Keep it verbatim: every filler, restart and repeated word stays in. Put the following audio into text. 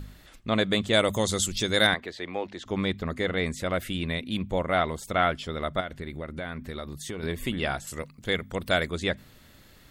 Non è ben chiaro cosa succederà, anche se in molti scommettono che Renzi alla fine imporrà lo stralcio della parte riguardante l'adozione del figliastro per portare così a